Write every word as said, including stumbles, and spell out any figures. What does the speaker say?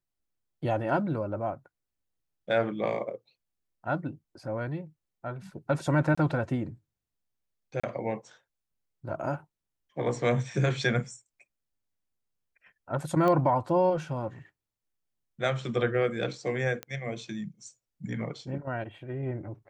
يعني قبل ولا بعد؟ قبل اه قبل، ثواني. ألف ألف وتسعمية وتلاتة وتلاتين. لا برضه. لا. خلاص ما تتعبش نفسك. ألف وتسعمية وأربعتاشر. لا مش الدرجة دي، ألف وتسعمية واتنين وعشرين بس اتنين وعشرين. اتنين وعشرين.